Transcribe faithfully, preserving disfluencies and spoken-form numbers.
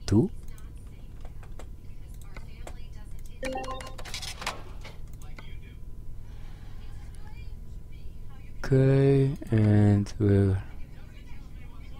Two. Okay, and we'll